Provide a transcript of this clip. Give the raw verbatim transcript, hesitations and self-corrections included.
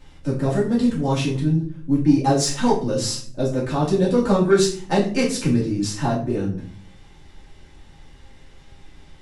The government at Washington would be as helpless as the Continental Congress and its committees had been.